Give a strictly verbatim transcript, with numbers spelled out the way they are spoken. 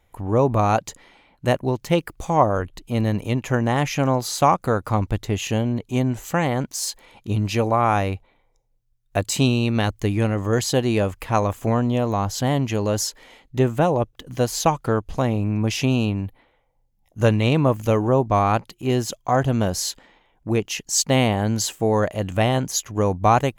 robot that will take part in an international soccer competition in France in July. A team at the University of California, Los Angeles developed the soccer playing machine. The name of the robot is Artemis, which stands for Advanced Robotic